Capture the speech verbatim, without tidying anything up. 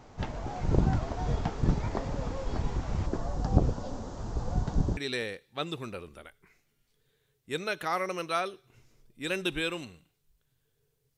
வந்து கொண்டிருந்தன. என்ன காரணம் என்றால், இரண்டு பேரும்